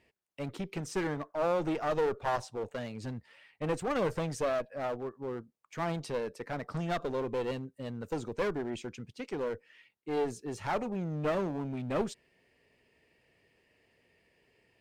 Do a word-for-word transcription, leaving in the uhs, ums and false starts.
and keep considering all the other possible things. And and it's one of the things that uh, we're, we're trying to to kind of clean up a little bit in, in the physical therapy research in particular is, is how do we know when we know